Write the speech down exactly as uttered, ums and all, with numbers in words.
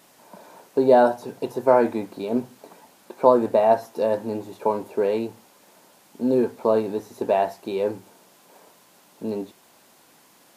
But yeah, it's, it's a very good game. It's probably the best uh, Ninja Storm three. No, probably this is the best game. Ninja